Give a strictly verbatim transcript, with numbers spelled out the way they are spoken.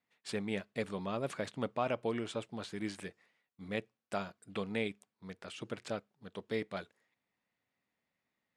σε μία εβδομάδα. Ευχαριστούμε πάρα πολύ εσάς που μας στηρίζετε με τα donate, με τα super chat, με το PayPal